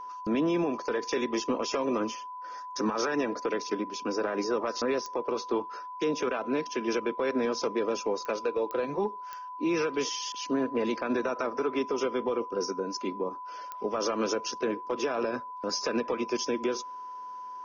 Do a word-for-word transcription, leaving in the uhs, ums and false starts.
Minimum, które chcielibyśmy osiągnąć, czy marzeniem, które chcielibyśmy zrealizować, no jest po prostu pięciu radnych, czyli żeby po jednej osobie weszło z każdego okręgu i żebyśmy mieli kandydata w drugiej turze wyborów prezydenckich, bo uważamy, że przy tym podziale sceny politycznej w Bielsku